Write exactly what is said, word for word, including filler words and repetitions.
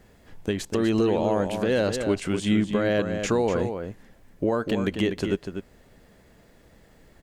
these three, three little, little orange vests, vest, which was which you, was Brad, Brad, and Troy, Troy working, working to get to, to, get the, to the